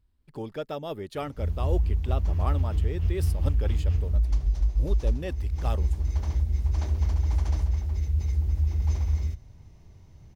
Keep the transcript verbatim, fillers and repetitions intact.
કોલકાતામાં વેચાણકર્તાઓ કેટલા દબાણમાં છે તે સહન કરી શકતો નથી. હું તેમને ધિક્કારું છું.